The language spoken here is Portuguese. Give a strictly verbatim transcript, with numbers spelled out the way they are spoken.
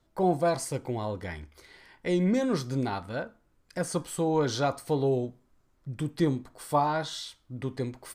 Conversa com alguém. Em menos de nada, essa pessoa já te falou do tempo que faz, do tempo que